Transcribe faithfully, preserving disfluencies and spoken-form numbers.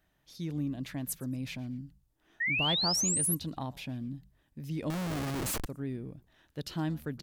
healing and transformation. Bypassing isn't an option. The only way is through. The time for